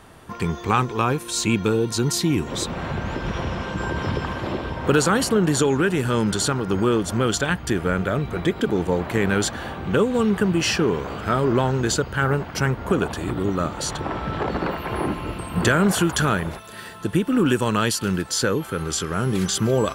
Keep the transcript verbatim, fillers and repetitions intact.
plant life, seabirds and seals. But as Iceland is already home to some of the world's most active and unpredictable volcanoes, no one can be sure how long this apparent tranquility will last. Down through time, the people who live on Iceland itself and the surrounding smaller